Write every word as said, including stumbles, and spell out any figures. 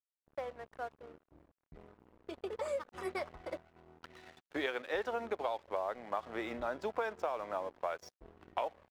Für Ihren älteren Gebrauchtwagen machen wir Ihnen einen super Entzahlungnahmepreis. Auch